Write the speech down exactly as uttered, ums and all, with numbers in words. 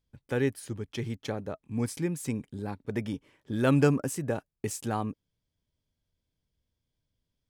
ꯇꯔꯦꯠ ꯁꯨꯕ ꯆꯍꯤꯆꯥꯗ ꯃꯨꯁꯂꯤꯝꯁꯤꯡ ꯂꯥꯛꯄꯗꯒꯤ ꯂꯝꯗꯝ ꯑꯁꯤꯗ ꯏꯁꯂꯥꯝ